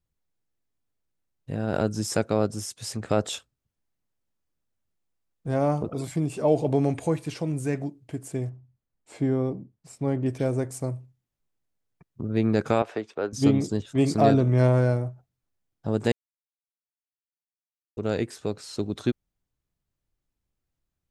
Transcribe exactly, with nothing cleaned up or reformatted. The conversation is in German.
Ja, also ich sag aber, das ist ein bisschen Quatsch. Ja, Oder? also finde ich auch, aber man bräuchte schon einen sehr guten P C für das neue G T A sechser. Wegen der Grafik, weil es sonst Wegen, nicht wegen funktioniert. allem, ja, ja. Aber denk, oder Xbox so gut drüber.